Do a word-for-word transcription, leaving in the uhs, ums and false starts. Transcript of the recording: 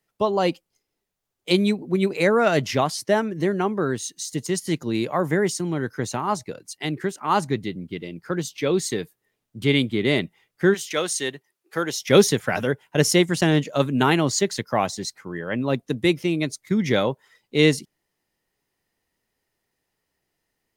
But like, and you, when you era adjust them, their numbers statistically are very similar to Chris Osgood's. And Chris Osgood didn't get in. Curtis Joseph didn't get in. Curtis Joseph, Curtis Joseph rather, had a save percentage of nine oh six across his career. And like the big thing against Cujo is